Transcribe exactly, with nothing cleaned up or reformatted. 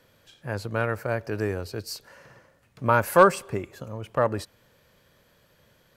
As a matter of fact, it is. It's my first piece. I was probably